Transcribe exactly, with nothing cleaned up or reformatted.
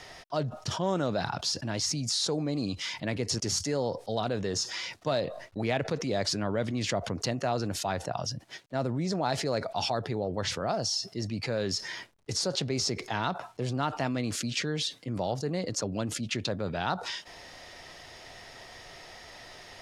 a ton of apps, and I see so many, and I get to distill a lot of this, but we had to put the X, and our revenues dropped from ten thousand to five thousand. Now, the reason why I feel like a hard paywall works for us is because it's such a basic app. There's not that many features involved in it. It's a one feature type of app.